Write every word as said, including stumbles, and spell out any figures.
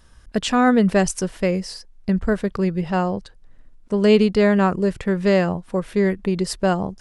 A charm invests a face, imperfectly beheld. The lady dare not lift her veil, for fear it be dispelled.